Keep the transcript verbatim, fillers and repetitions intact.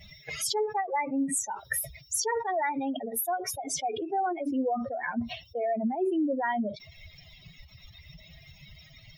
Strike by Lightning socks. Strike by Lightning are the socks that strike everyone as you walk around. They're an amazing design which